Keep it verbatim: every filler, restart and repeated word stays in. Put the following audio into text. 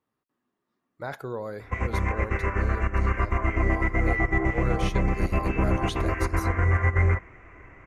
McElroy was born to William D. McElroy and Laura Shipley in Rogers, Texas.